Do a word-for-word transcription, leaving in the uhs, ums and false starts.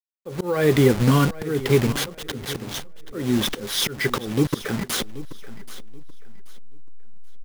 A variety of non-irritating substances are used as surgical lubricants.